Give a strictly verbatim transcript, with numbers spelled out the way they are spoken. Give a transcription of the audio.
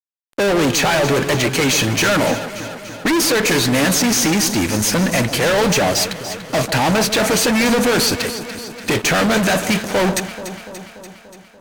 Early Childhood Education Journal, researchers Nancy C. Stevenson and Carol Just of Thomas Jefferson University determined that the, quote,